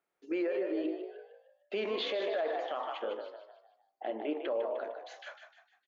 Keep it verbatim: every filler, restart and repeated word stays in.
We are the T-shell type structures and we talk collapse.